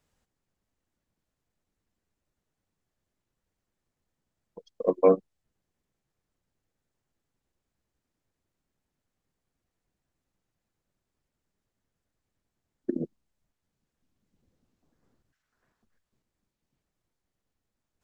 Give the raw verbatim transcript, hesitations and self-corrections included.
الله.